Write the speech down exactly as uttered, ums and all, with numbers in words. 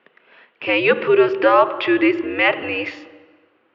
Can you put a stop to this madness?